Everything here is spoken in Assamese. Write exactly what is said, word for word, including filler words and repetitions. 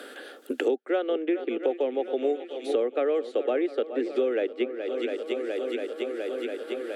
ঢোকৰা নন্দীৰ শিল্পকৰ্মসমূহ চৰকাৰৰ সবাৰী ছত্তীশগড় ৰাজ্যিক ৰাজ্যিক ৰাজ্যিক ৰাজ্যিক ৰাজ্যিক ৰাজ্যিক